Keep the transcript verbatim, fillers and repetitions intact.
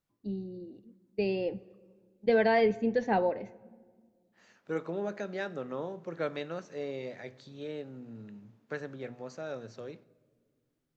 y de, de verdad de distintos sabores. Pero cómo va cambiando, ¿no? Porque al menos eh, aquí en, pues en Villahermosa, de donde soy,